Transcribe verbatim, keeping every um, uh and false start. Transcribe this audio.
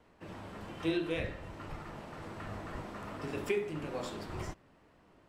Till where? Till the fifth intercostal space.